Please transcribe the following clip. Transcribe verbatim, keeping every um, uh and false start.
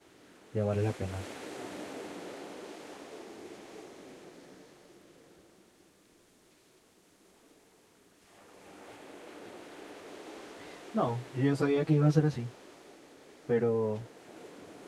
ya vale la pena. No, yo ya sabía que iba a ser así, pero